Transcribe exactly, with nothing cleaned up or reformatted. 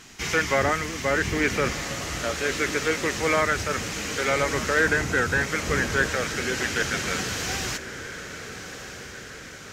बारिश हुई सर, आप देख सकते हैं बिल्कुल फुल आ रहा है सर। फिलहाल हम लोग खड़े डैम पे, डैम बिल्कुल इंटरेक्ट है, उसके लिए भी इंटरेक्ट है सर।